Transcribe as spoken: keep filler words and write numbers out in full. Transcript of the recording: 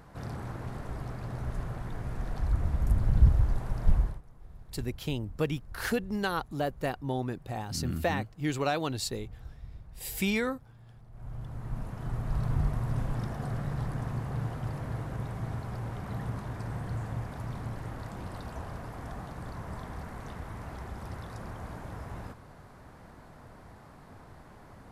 to the king, but he could not let that moment pass. In mm-hmm. fact, here's what I want to say. Fear